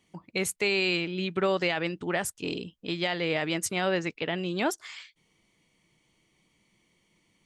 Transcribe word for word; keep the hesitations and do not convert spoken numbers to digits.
este libro de aventuras que ella le había enseñado desde que eran niños.